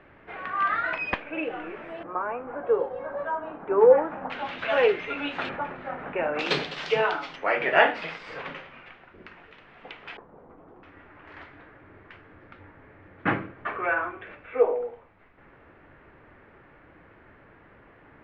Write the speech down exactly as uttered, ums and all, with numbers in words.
Please mind the door. Doors closing. Going down. Wake it up. Ground floor.